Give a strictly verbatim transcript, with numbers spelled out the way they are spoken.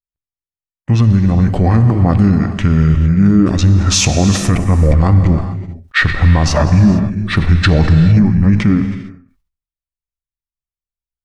تو زندگی نامه کوهن اومده که میگه از این حس حال فرقه مانند و شبه مذهبی و شبه جادویی و اینایی که